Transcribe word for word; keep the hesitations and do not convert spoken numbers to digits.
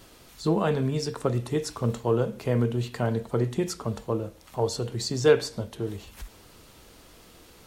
So eine miese Qualitätskontrolle käme durch keine Qualitätskontrolle, außer durch sie selbst natürlich.